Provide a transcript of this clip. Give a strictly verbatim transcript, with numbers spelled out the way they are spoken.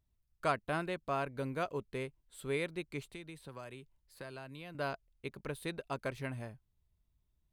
ਘਾਟਾਂ ਦੇ ਪਾਰ ਗੰਗਾ ਉੱਤੇ ਸਵੇਰ ਦੀ ਕਿਸ਼ਤੀ ਦੀ ਸਵਾਰੀ ਸੈਲਾਨੀਆਂ ਦਾ ਇੱਕ ਪ੍ਰਸਿੱਧ ਆਕਰਸ਼ਣ ਹੈ।